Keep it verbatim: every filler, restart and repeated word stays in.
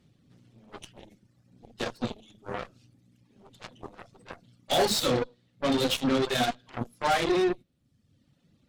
which we definitely need more of. And we'll talk to you about that. Also, I want to let you know that on Friday,